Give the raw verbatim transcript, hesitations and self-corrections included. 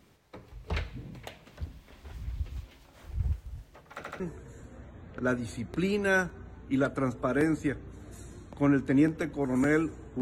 La disciplina y la transparencia con el teniente coronel